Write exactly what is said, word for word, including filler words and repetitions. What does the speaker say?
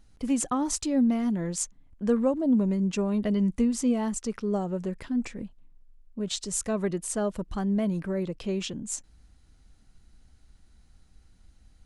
To these austere manners, the Roman women joined an enthusiastic love of their country, which discovered itself upon many great occasions.